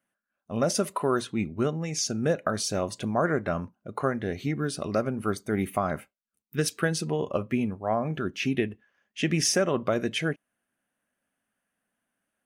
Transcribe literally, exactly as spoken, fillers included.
Unless, of course, we willingly submit ourselves to martyrdom according to Hebrews eleven verse thirty-five. This principle of being wronged or cheated should be settled by the church.